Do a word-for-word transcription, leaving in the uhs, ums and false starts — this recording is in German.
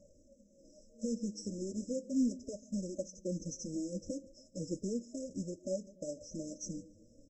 Häufigste Nebenwirkungen betrachten wir das Gastrointestinaltrakt, also Durchfall, Übelkeit, Bauchschmerzen.